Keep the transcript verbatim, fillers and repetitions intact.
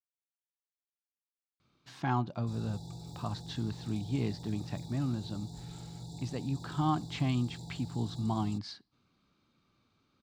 Found over the past two or three years doing tech minimalism is that you can't change people's minds